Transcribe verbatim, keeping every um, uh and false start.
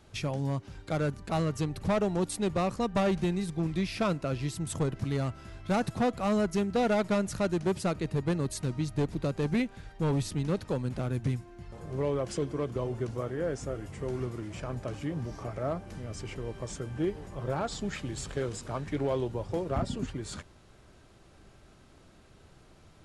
შაულა კალაძემ თქვა, რომ ოცნება ახლა ბაიდენის გუნდის შანტაჟის მსხვერპლია. რა თქვა კალაძემ და რა განცხადებებს აკეთებენ ოცნების დეპუტატები? მოვისმინოთ კომენტარები. უბრალოდ აბსოლუტურად გაუგებარია, ეს არის ჩვეულებრივი შანტაჟი, მუქარა, მე ასე შევაფასებდი. რას უშლის ხელს გამჭვირვალობა ხო? რას უშლის